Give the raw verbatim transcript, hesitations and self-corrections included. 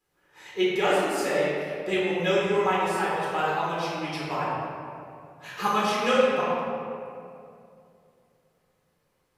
It doesn't say they will know you are my disciples by how much you read your Bible, how much you know the Bible.